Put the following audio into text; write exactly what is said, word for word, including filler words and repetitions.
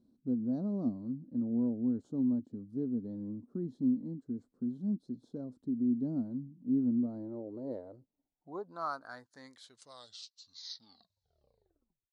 But that alone, in a world where so much of vivid and increasing interest presents itself to be done, even by an old man, would not, I think, suffice to show.